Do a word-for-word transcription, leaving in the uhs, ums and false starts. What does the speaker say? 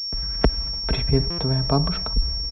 привет твоя бабушка